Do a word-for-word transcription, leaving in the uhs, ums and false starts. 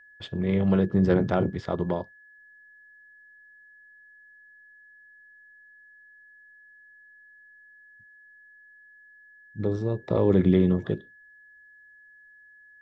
عشان ايه هما الاتنين زي ما انت عارف بيساعدوا بعض. بالظبط، او رجلين وكده.